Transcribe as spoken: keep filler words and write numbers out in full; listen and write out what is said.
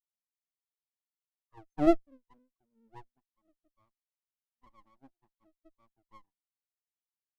El seu assentament com un lloc de felicitat, per a vegades de felicitat o pèrdua.